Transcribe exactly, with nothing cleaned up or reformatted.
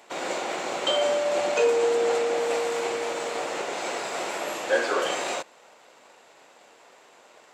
Entering.